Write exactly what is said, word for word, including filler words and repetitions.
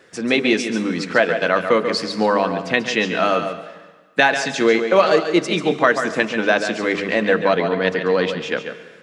and maybe it's in the movie's credit, that our focus is more on the tension of that situation. Well, it's equal parts the tension of that situation and their budding romantic relationship.